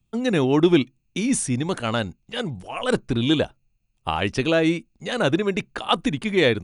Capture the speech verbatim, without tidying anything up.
അങ്ങനെ ഒടുവിൽ ഈ സിനിമ കാണാൻ ഞാൻ വളരെ ത്രില്ലിലാ. ആഴ്ചകളായി ഞാൻ അതിനുവേണ്ടി കാത്തിരിക്കുകയായിരുന്നു.